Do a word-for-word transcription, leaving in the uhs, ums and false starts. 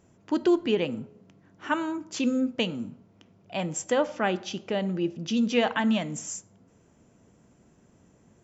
Putu Piring, Hum Chim Peng, and Stir Fry Chicken with Ginger Onions